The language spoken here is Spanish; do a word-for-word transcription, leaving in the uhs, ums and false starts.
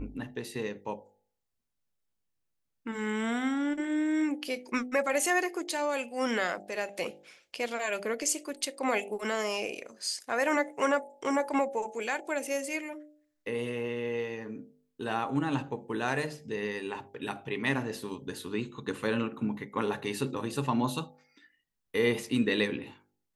una especie de pop. Mm, que me parece haber escuchado alguna, espérate, qué raro, creo que sí escuché como alguna de ellos. A ver, una, una, una como popular, por así decirlo. Eh, la, una de las populares, de las, las primeras de su, de su disco, que fueron como que con las que hizo, los hizo famosos, es Indeleble.